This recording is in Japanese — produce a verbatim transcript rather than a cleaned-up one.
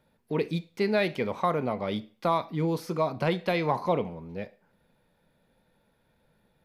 俺行ってないけど春菜が行った様子がだいたいわかるもんね。